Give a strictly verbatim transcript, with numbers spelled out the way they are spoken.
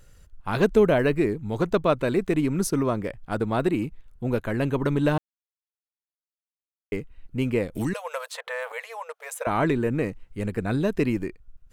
அகத்தோட அழகு முகத்த பார்த்தாலே தெரியும்னு சொல்லுவாங்க, அது மாதிரி உங்க கள்ளங்கபடமில்லாத நீங்க உள்ள ஒன்ன வச்சுட்டு வெளிய ஒன்னு பேசுற ஆள் இல்லன்னு எனக்கு நல்லா தெரியுது.